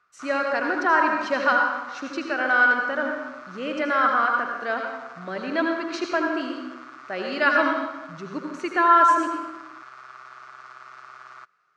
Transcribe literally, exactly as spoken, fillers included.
स्य कर्मचारिभ्यः शुचीकरणानन्तरं ये जनाः तत्र मलिनं विक्षिपन्ति तैरहं जुगुप्सिता अस्मि।